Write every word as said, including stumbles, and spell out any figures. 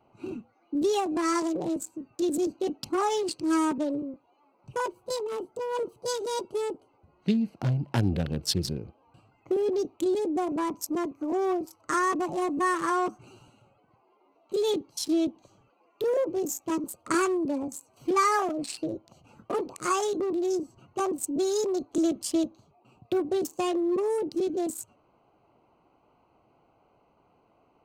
Wir waren es, die sich getäuscht haben. Trotzdem hast du uns gerettet, rief ein anderer Zissel. König Glibber war zwar groß, aber er war auch glitschig. Du bist ganz anders, flauschig und eigentlich ganz wenig glitschig. Du bist ein mutiges